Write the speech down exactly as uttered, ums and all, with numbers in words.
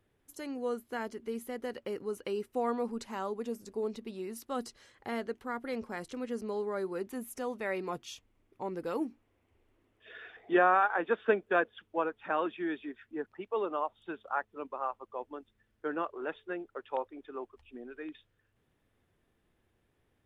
was that they said that it was a former hotel which is going to be used, but uh, the property in question, which is Mulroy Woods, is still very much on the go. Yeah, I just think that's what it tells you, is you've, you have people in offices acting on behalf of government who are not listening or talking to local communities.